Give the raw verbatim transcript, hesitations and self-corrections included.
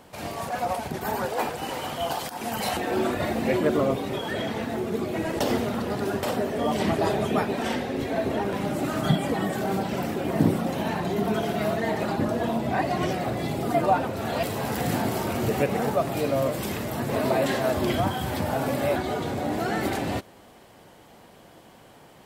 Wait loh. Cepet juga kilo lain lagi pak.